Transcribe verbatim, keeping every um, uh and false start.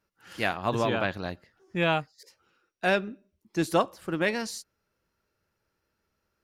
Ja, hadden dus we allebei ja. gelijk. Ja. Um, dus dat voor de Megas.